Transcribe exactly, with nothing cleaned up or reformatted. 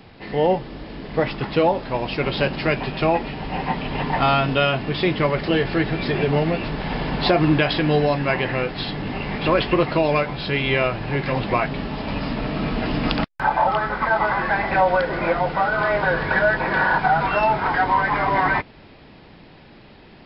Flow, press to torque, or should I say tread to torque, and uh, we seem to have a clear frequency at the moment, seven decimal one megahertz. So let's put a call out and see uh, who comes back.